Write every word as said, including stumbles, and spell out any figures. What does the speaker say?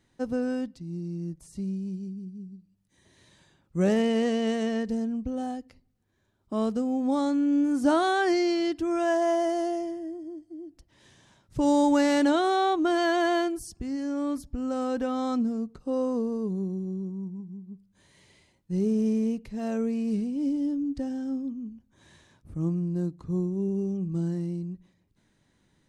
ever did see. Red and black are the ones I dread, for when a man spills blood on the coal, they carry him down from the coal mine